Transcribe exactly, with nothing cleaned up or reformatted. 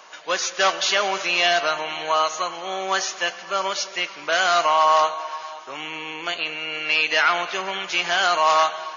واستغشوا ثيابهم وأصروا واستكبروا استكبارا ثم إني دعوتهم جهارا